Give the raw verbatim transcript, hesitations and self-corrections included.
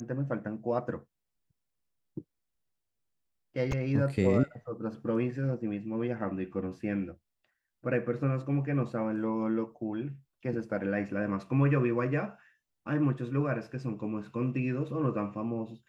me faltan cuatro. Que haya ido a Ok. todas las otras provincias, así mismo viajando y conociendo. Pero hay personas como que no saben lo, lo cool que es estar en la isla. Además, como yo vivo allá, hay muchos lugares que son como escondidos o no tan famosos.